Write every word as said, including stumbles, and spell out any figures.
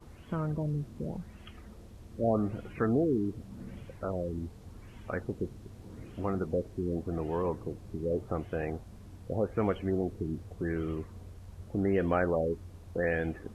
Sean Gunn for? Um, for me, um, I think it's one of the best feelings in the world to, to write something that has so much meaning to, to, to me in my life, and